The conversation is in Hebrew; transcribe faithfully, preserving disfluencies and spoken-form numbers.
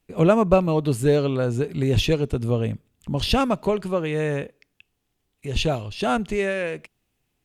עולם הבא מאוד עוזר ליישר את הדברים. כלומר, שם הכל כבר יהיה ישר. שם תהיה...